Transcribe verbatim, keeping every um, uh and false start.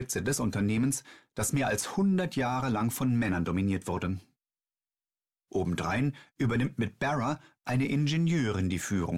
Spitze des Unternehmens, das mehr als hundert Jahre lang von Männern dominiert wurde. Obendrein übernimmt mit Barra eine Ingenieurin die Führung.